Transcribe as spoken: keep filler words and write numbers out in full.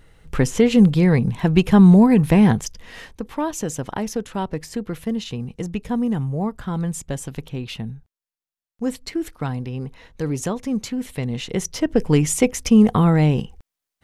Precision gearing have become more advanced. The process of isotropic superfinishing is becoming a more common specification. With tooth grinding, the resulting tooth finish is typically sixteen R A.